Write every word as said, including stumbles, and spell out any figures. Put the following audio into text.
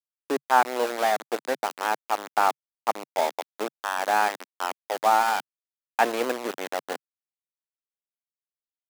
คือทางโรงแรมคงไม่สามารถทำตามคำขอของลูกค้าได้นะครับเพราะว่าอันนี้มันอยู่ในระบบ